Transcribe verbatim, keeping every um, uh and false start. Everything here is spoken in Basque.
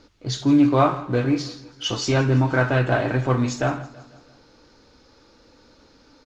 Eskuinekoa, berriz, sozialdemokrata eta erreformista.